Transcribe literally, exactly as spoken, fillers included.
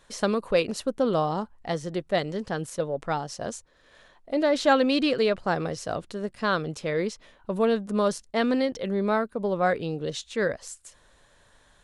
some acquaintance with the law as a defendant on civil process, and I shall immediately apply myself to the commentaries of one of the most eminent and remarkable of our English jurists.